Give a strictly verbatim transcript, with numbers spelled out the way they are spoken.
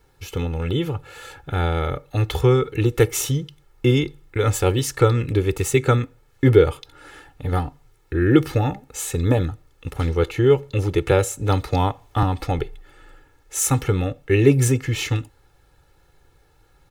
justement dans le livre, euh, entre les taxis et un service comme de V T C comme Uber. Et ben, le point, c'est le même. On prend une voiture, on vous déplace d'un point A à un point B. Simplement, l'exécution